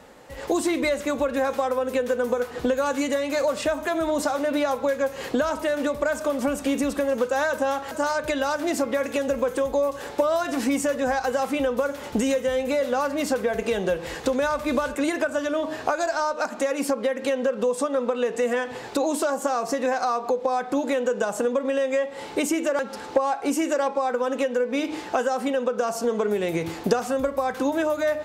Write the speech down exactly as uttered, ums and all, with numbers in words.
उसी बेस के ऊपर जो है पार्ट वन के अंदर नंबर लगा दिए जाएंगे। और शफकत महमूद साहब ने भी आपको एक लास्ट टाइम जो प्रेस कॉन्फ्रेंस की थी उसके अंदर बताया था था कि लाजमी सब्जेक्ट के अंदर बच्चों को पाँच फीसद जो है अजाफी नंबर दिए जाएंगे लाजमी सब्जेक्ट के अंदर। तो मैं आपकी बात क्लियर करता चलूँ, अगर आप अख्तियारी सब्जेक्ट के अंदर दो सौ नंबर लेते हैं तो उस हिसाब से जो है आपको पार्ट टू के अंदर दस नंबर मिलेंगे। इसी तरह इसी तरह पार्ट वन के अंदर भी अजाफी नंबर दस नंबर मिलेंगे। दस नंबर पार्ट टू में हो गए,